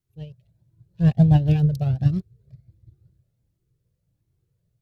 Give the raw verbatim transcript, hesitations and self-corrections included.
like patent leather on the bottom.